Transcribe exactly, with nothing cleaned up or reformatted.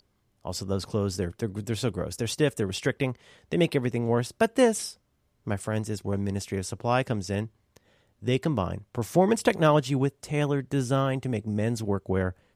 Also, those clothes, they're, they're, they're so gross. They're stiff, they're restricting, they make everything worse. But this, my friends, is where Ministry of Supply comes in. They combine performance technology with tailored design to make men's workwear